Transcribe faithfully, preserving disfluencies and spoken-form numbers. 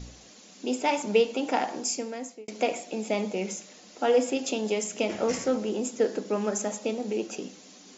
Besides baiting consumers with tax incentives, policy changes can also be instilled to promote sustainability.